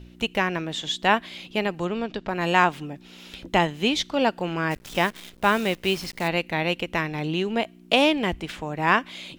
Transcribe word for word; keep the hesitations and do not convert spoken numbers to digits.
τι κάναμε σωστά για να μπορούμε να το επαναλάβουμε. Τα δύσκολα κομμάτια πάμε επίσης καρέ καρέ και τα αναλύουμε ένα τη φορά